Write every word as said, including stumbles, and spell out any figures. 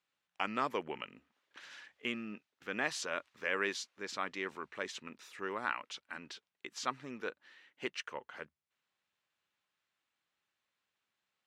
another woman. In Vanessa, there is this idea of replacement throughout, and it's something that Hitchcock had